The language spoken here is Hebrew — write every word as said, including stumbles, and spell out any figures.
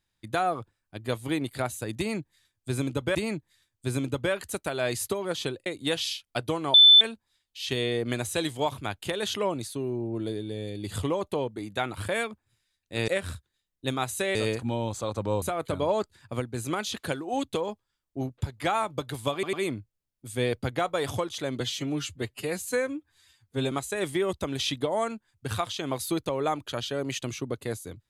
דר, הגברי נקרא סיידין, וזה מדבר, וזה מדבר קצת על ההיסטוריה של, יש אדון האוכל, שמנסה לברוח מהכלא שלו, ניסו לכלוא אותו בעידן אחר, איך למעשה... כמו שר הטבעות. שר הטבעות, אבל בזמן שקלעו אותו, הוא פגע בגברים, ופגע ביכולת שלהם בשימוש בקסם, ולמעשה הביא אותם לשיגעון, בכך שהם הרסו את העולם כשאשר הם השתמשו בקסם.